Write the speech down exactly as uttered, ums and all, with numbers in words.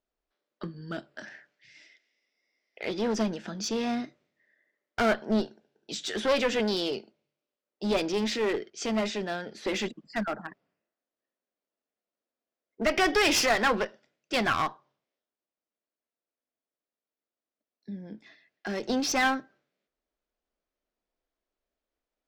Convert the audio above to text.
嗯，又在你房间？呃，你所以就是你眼睛是现在是能随时看到它？那跟对视，那我电脑，嗯，呃，音箱，